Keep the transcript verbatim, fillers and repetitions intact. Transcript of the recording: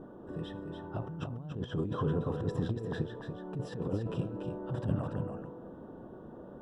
Από σου μου άρεσε ο ήχος από αυτές τις λίστες και τις έβαλα εκεί. Αυτό είναι όλο.